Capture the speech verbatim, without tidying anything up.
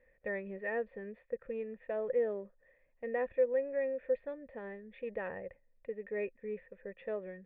During his absence the Queen fell ill, and after lingering for some time she died, to the great grief of her children.